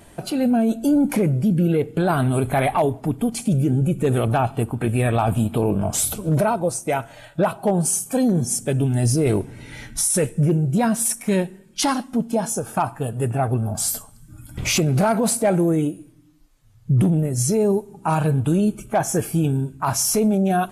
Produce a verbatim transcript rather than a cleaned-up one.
Cele mai incredibile planuri care au putut fi gândite vreodată cu privire la viitorul nostru. Dragostea l-a constrâns pe Dumnezeu să gândească ce ar putea să facă de dragul nostru. Și în dragostea Lui, Dumnezeu a rânduit ca să fim asemenea